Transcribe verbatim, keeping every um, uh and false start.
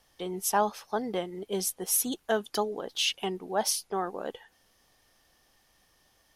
in South London is the seat of Dulwich and West Norwood.